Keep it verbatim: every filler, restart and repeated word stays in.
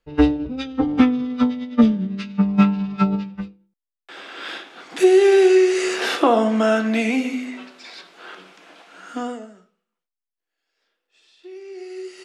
Before my knees.